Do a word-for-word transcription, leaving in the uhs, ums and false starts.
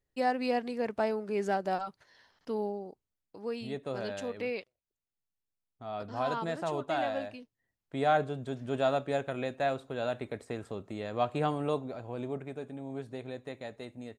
यार we are नहीं कर पाए होंगे ज्यादा, तो वही ये तो मतलब है। छोटे। हाँ, भारत हाँ में मतलब ऐसा होता छोटे लेवल है। की। पीआर जो जो जो ज़्यादा पीआर कर लेता है उसको ज़्यादा टिकट सेल्स होती है। बाकी हम लोग हॉलीवुड की तो इतनी मूवीज़ देख लेते हैं, कहते हैं इतनी